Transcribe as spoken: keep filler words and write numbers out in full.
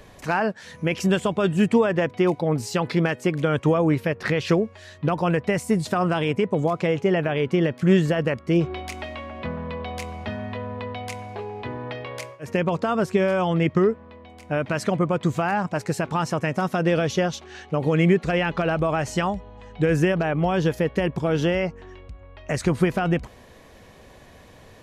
mais qui ne sont pas du tout adaptés aux conditions climatiques d'un toit où il fait très chaud. Donc, on a testé différentes variétés pour voir quelle était la variété la plus adaptée. C'est important parce qu'on est peu, euh, parce qu'on ne peut pas tout faire, parce que ça prend un certain temps de faire des recherches. Donc, on est mieux de travailler en collaboration, de se dire, ben moi, je fais tel projet, est-ce que vous pouvez faire des